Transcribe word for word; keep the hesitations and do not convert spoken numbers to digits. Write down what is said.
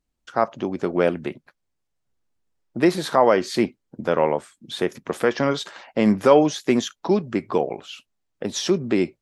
have to do with the well-being. This is how I see the role of safety professionals, and those things could be goals and should be